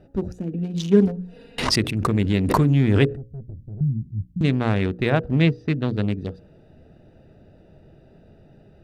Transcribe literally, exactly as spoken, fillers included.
pour saluer Giono. C'est une comédienne connue et réputée au cinéma et au théâtre, mais c'est dans un exercice